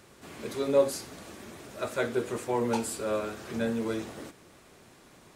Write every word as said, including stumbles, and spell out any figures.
It will not affect the performance uh, in any way.